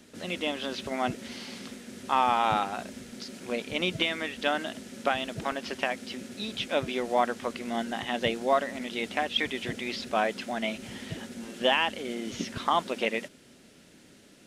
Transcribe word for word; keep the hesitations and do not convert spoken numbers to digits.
Any damage on this Pokemon. Uh, wait, any damage done by an opponent's attack to each of your water Pokemon that has a water energy attached to it is reduced by twenty. That is complicated.